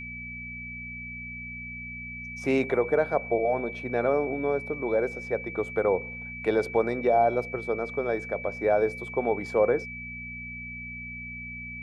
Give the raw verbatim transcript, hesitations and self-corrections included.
Sí, creo que era Japón o China, era uno de estos lugares asiáticos, pero que les ponen ya a las personas con la discapacidad estos como visores